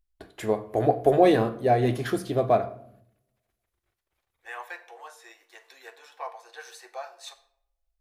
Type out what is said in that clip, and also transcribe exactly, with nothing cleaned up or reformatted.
Tu vois, pour moi, pour moi, il y a, un- il y a, il y a quelque chose qui va pas là. Mais en fait, pour moi, c'est il y a deux, il y a deux choses par rapport à ça. Déjà, je sais pas si